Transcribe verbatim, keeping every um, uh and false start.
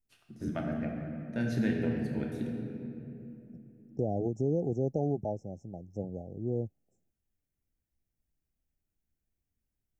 其实蛮难养的，但是现在也都没什么问题了。对啊，我觉得我觉得动物保险还是蛮重要的，因为